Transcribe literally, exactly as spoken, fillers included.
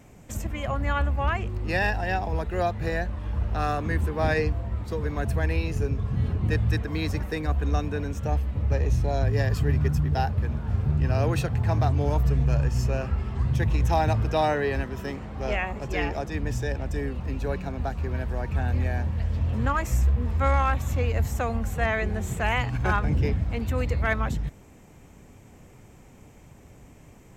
To be on the Isle of Wight? Yeah, yeah. Well, I grew up here, uh, moved away sort of in my twenties, and did did the music thing up in London and stuff. But it's uh, yeah, it's really good to be back, and you know, I wish I could come back more often, but it's uh, tricky tying up the diary and everything. But yeah, I do yeah. I do miss it, and I do enjoy coming back here whenever I can. Yeah. Nice variety of songs there in the set. Um, Thank you. Enjoyed it very much.